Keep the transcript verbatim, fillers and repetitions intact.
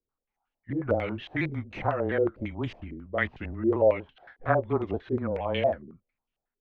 You know, singing karaoke with you makes me realise how good of a singer I am.